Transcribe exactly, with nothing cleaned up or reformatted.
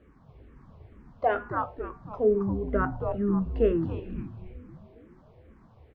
dot co dot U K.